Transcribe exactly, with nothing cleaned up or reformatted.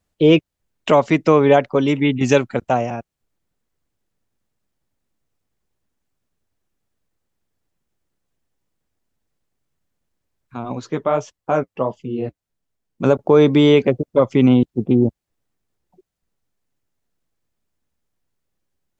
एक ट्रॉफी तो विराट कोहली भी डिजर्व करता है यार। हाँ, उसके पास हर ट्रॉफी है। मतलब कोई भी एक ऐसी ट्रॉफी नहीं जीती है।